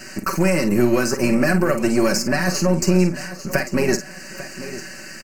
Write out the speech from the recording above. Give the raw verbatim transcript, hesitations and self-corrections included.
Quinn, who was a member of the U S national team, in fact, made his